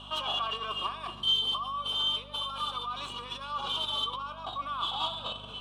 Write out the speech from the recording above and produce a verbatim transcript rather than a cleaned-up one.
कार्यरत हैं और एक बार चवालीस भेजा, दोबारा पुनः